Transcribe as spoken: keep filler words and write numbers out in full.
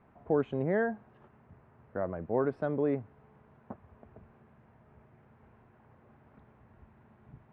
portion here, grab my board assembly,